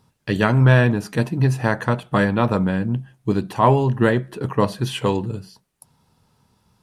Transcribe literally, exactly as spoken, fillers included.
A young man is getting his haircut by another man with a towel draped across his shoulders.